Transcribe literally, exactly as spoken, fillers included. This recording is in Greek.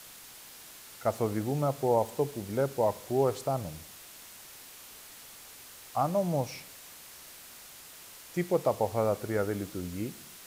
Καθοδηγούμε από αυτό που βλέπω, ακούω, αισθάνομαι. Αν όμως τίποτα από αυτά τα τρία δεν λειτουργεί,